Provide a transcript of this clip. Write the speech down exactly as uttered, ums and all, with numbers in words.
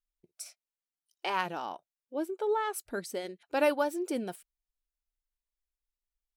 at all. Wasn't the last person, but I wasn't in the